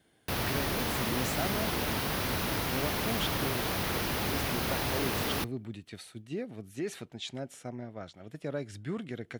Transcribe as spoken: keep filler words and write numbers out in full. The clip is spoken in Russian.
Границы не самое опасное. Дело в том, что если так получится, что вы будете в суде, вот здесь вот начинается самое важное. Вот эти рейхсбюргеры, как